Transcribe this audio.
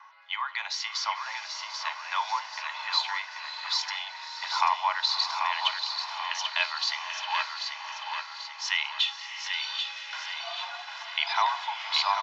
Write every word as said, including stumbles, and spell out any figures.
You are going to see something that no one in the history of steam and hot water system management has ever seen before. Sage. Sage. Be powerful, soft.